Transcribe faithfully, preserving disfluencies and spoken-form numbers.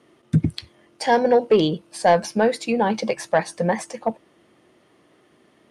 Terminal B serves most United Express domestic operations.